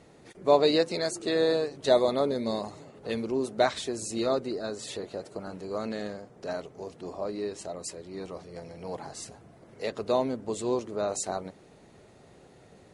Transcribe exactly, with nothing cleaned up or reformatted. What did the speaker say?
واقعیت این است که جوانان ما امروز بخش زیادی از شرکت کنندگان در اردوهای سراسری راهیان نور هستند. اقدام بزرگ و سرنخ